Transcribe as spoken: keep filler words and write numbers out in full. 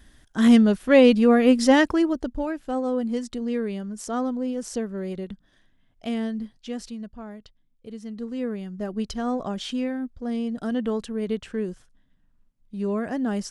I am afraid you are exactly what the poor fellow in his delirium solemnly asseverated. And, jesting apart, it is in delirium that we tell our sheer, plain, unadulterated truth. You're a nice